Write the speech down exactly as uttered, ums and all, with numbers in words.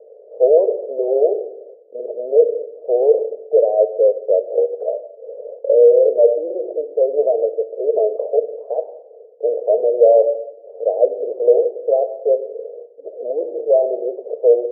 Vorgenommen, mich nicht vorzubereiten auf diesen Podcast. Äh, natürlich ist ja immer, wenn man so ein Thema im Kopf hat, dann kann man ja frei drauf losschwätzen. Muss ich ja auch nicht wirklich voll